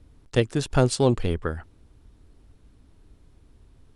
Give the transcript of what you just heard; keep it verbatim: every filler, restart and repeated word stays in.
Take this pencil and paper.